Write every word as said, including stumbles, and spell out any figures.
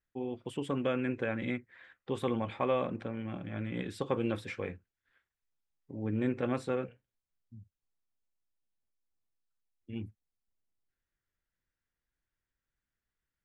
وخصوصا بقى ان انت يعني ايه توصل لمرحلة انت م- يعني إيه الثقة بالنفس شوية، وان انت مثلا. مم.